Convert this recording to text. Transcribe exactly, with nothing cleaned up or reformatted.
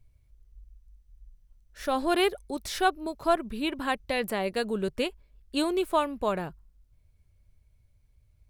শহরের উৎসবমুখর ভিড়ভাট্টার জায়গাগুলোতে ইউনিফর্ম পরা